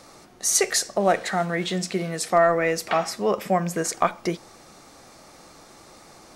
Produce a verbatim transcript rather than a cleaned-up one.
six electron regions getting as far away as possible, it forms this octahedron.